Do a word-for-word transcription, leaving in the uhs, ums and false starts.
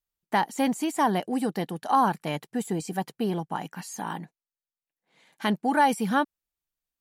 että sen sisälle ujutetut aarteet pysyisivät piilopaikassaan. Hän puraisi ham-